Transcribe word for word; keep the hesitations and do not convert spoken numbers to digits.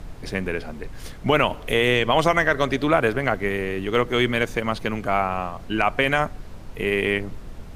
que sea interesante. Bueno, eh, vamos a arrancar con titulares. Venga, que yo creo que hoy merece más que nunca la pena. Eh,